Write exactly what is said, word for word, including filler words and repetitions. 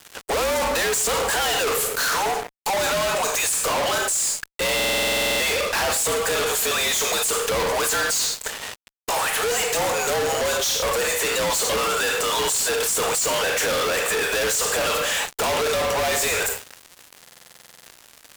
Well, there's some kind of coup going on with these goblins. They have some kind of affiliation with some dark wizards. Oh, I really don't know much of anything else other than the little snippets that we saw in that trailer. Like, there's some kind of goblin uprising.